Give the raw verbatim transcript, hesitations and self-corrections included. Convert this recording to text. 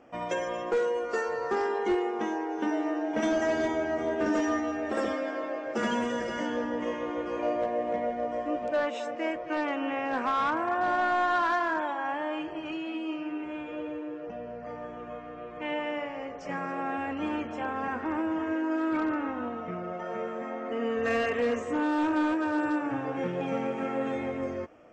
दश्ते तन्हाई में है जाने जहां लरज़ां है।